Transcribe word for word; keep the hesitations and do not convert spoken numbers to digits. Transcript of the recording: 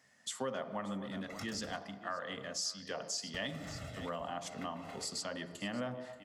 for that. One of them in it is at the R A S C dot C A, the Royal Astronomical Society of Canada.